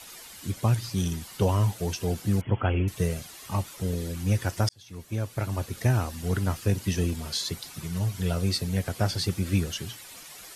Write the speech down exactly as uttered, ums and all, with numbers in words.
υπάρχει το άγχος το οποίο προκαλείται από μια κατάσταση η οποία πραγματικά μπορεί να φέρει τη ζωή μας σε κίνδυνο, δηλαδή σε μια κατάσταση επιβίωσης.